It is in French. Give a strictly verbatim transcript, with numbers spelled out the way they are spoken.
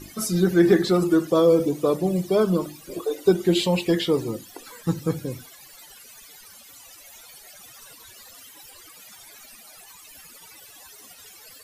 si j'ai fait quelque chose de pas, de pas bon ou pas, mais peut-être que je change quelque chose. Ouais.